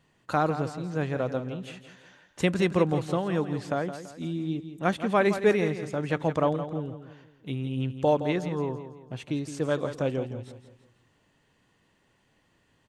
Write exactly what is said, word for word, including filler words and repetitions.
caros assim, exageradamente. Sempre tem promoção em alguns sites e acho que vale a experiência, sabe? Já comprar um com, em, em pó mesmo, acho que você vai gostar de alguns.